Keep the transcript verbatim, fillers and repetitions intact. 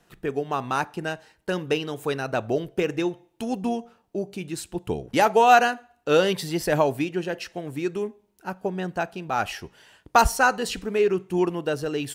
que pegou uma máquina, também não foi nada bom, perdeu tudo o que disputou. E agora, antes de encerrar o vídeo, eu já te convido a comentar aqui embaixo. Passado este primeiro turno das eleições,